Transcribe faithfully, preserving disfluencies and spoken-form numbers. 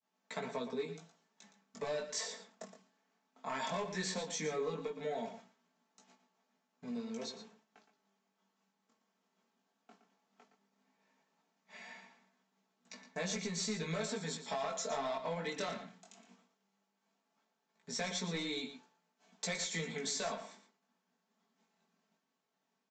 kind of ugly, but I hope this helps you a little bit more than the rest of it. As you can see, the most of his parts are already done. It's actually texturing himself.